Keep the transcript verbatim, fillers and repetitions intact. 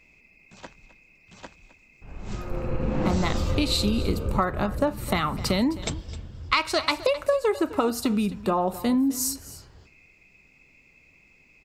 And that fishy is part of the fountain. Actually, I think those are supposed to be dolphins.